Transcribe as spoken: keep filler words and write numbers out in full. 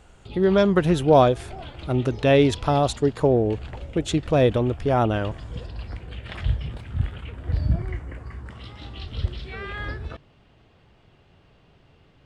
He remembered his wife and the days past recall, which he played on the piano.